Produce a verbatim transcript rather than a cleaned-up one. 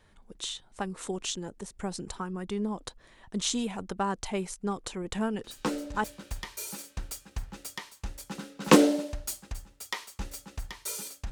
which, thank fortune, at this present time I do not, and she had the bad taste not to return it. I...